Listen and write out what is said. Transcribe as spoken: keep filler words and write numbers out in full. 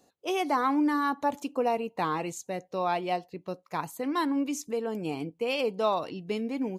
ed ha una particolarità rispetto agli altri podcaster, ma non vi svelo niente e do il benvenuto